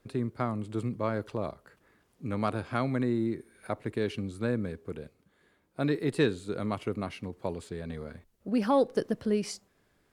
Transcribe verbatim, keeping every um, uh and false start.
seventeen pounds doesn't buy a clerk, no matter how many applications they may put in. And it, it is a matter of national policy anyway. We hope that the police